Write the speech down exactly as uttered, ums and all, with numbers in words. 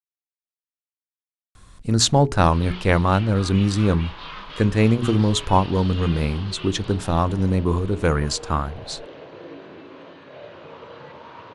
In a small town near Kerman there is a museum containing for the most part Roman remains which have been found in the neighborhood at various times.